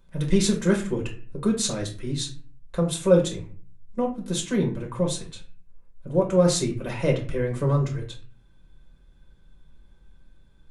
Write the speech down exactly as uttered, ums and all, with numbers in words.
and a piece of driftwood, a good-sized piece, comes floating, not with the stream but across it. And what do I see but a head peering from under it?